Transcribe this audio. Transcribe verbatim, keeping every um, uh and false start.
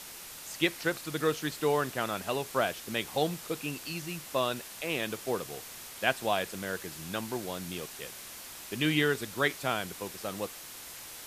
Skip trips to the grocery store and count on HelloFresh to make home cooking easy, fun, and affordable. That's why it's America's number one meal kit. The new year is a great time to focus on what